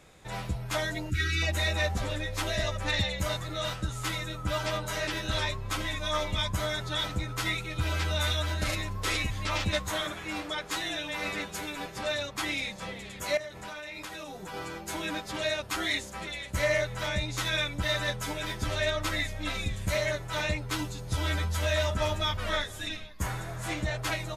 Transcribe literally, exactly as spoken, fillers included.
Burning good at that twenty twelve pack. Fucking up the city, blowing money like nigga on my girl, trying to get a ticket, little hundred hit beat. I'm just trying to feed my children with this twenty twelve bitch. Everything new, twenty twelve crispy. Everything shining at that twenty twelve wrist piece. Everything Gucci twenty twelve on my front seat. See that paint